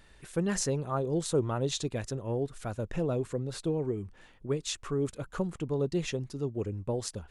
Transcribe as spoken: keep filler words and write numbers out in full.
Finessing, I also managed to get an old feather pillow from the storeroom, which proved a comfortable addition to the wooden bolster.